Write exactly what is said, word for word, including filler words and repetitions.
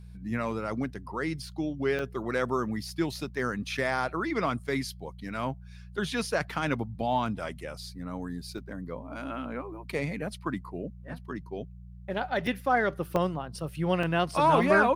you know, that I went to grade school with or whatever, and we still sit there and chat, or even on Facebook, you know, there's just that kind of a bond, I guess, you know, where you sit there and go, uh, okay, hey, that's pretty cool. Yeah. That's pretty cool. And I, I did fire up the phone line. So if you want to announce the oh, number, yeah,